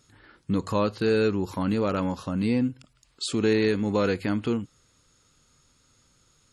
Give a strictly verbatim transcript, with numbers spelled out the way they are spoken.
نکات روحانی و روانخوانی سوره مبارکه همطور